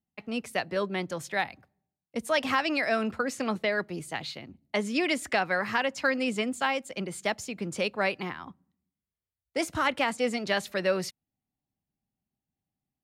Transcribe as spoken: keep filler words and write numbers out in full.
techniques that build mental strength. It's like having your own personal therapy session as you discover how to turn these insights into steps you can take right now. This podcast isn't just for those